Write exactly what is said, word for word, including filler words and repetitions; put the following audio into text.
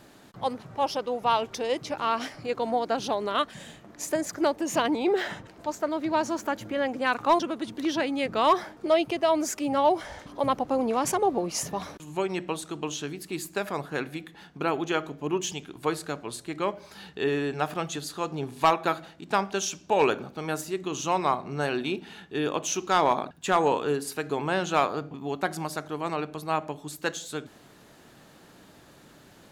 On poszedł walczyć, a jego młoda żona z tęsknoty za nim postanowiła zostać pielęgniarką, żeby być bliżej niego. No i kiedy on zginął, ona popełniła samobójstwo. W wojnie polsko-bolszewickiej Stefan Helwig brał udział jako porucznik Wojska Polskiego na froncie wschodnim w walkach i tam też poległ. Natomiast jego żona Nelly odszukała ciało swego męża, było tak zmasakrowane, ale poznała po chusteczce.